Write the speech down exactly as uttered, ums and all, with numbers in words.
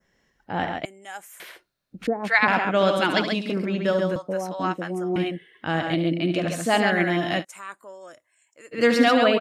uh, enough draft, draft capital. It's not like, like you can rebuild this, this whole offensive line uh, and, and get a center and a, a tackle. There's no way